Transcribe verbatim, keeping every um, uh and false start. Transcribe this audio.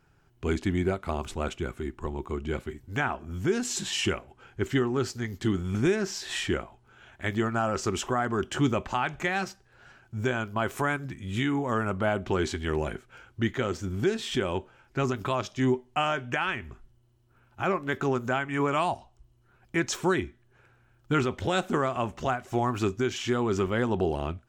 Blaze T V dot com slash Jeffy, promo code Jeffy. Now, this show, if you're listening to this show and you're not a subscriber to the podcast, then, my friend, you are in a bad place in your life, because this show doesn't cost you a dime. I don't nickel and dime you at all. It's free. There's a plethora of platforms that this show is available on.